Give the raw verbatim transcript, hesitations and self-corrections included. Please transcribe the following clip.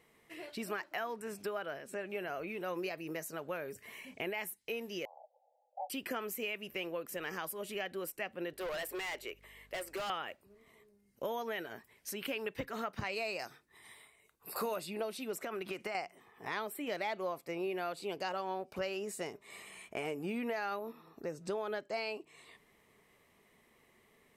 She's my eldest daughter. So, you know, you know me, I be messing up words. And that's India. She comes here, everything works in her house. All she got to do is step in the door. That's magic. That's God. All in her. So you came to pick her up paella. Of course, you know she was coming to get that. I don't see her that often, you know. She got her own place and, and you know, just doing her thing.